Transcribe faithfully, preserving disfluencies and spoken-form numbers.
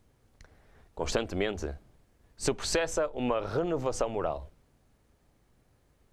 Constantemente se processa uma renovação moral.